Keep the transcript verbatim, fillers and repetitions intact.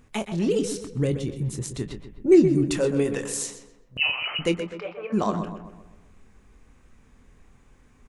At least, Reggie insisted. Will you tell me this? They did in London.